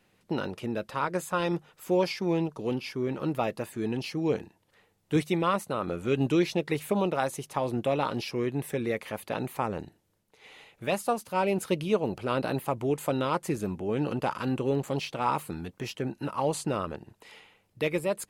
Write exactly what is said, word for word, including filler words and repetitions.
an Kindertagesheimen, Vorschulen, Grundschulen und weiterführenden Schulen. Durch die Maßnahme würden durchschnittlich fünfunddreißigtausend Dollar an Schulden für Lehrkräfte entfallen. Westaustraliens Regierung plant ein Verbot von Nazisymbolen unter Androhung von Strafen mit bestimmten Ausnahmen. Der Gesetzgeber